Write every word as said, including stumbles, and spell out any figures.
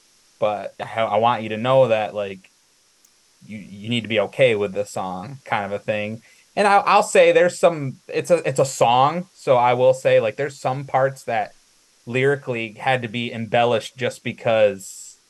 but I, I want you to know that like you you need to be okay with this song, kind of a thing. And I'll, I'll say there's some, it's a it's a song, so I will say like there's some parts that lyrically had to be embellished just because